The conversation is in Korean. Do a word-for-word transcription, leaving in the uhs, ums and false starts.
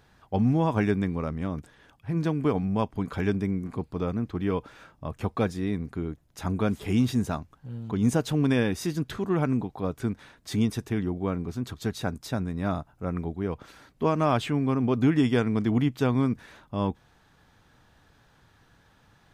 업무와 관련된 거라면 행정부의 업무와 관련된 것보다는 도리어 어, 격가진 그 장관 개인 신상, 음. 그 인사청문회 시즌 이를 하는 것과 같은 증인 채택을 요구하는 것은 적절치 않지 않느냐라는 거고요. 또 하나 아쉬운 거는 뭐 늘 얘기하는 건데 우리 입장은 어,